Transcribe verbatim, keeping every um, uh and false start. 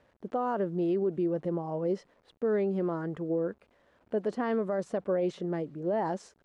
The thought of me would be with him always, spurring him on to work, that the time of our separation might be less,